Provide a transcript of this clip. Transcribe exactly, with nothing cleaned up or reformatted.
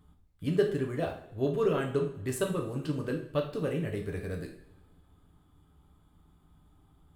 இந்த திருவிழா ஒவ்வொரு ஆண்டும் டிசம்பர் ஒன்று முதல் பத்து வரை நடைபெறுகிறது.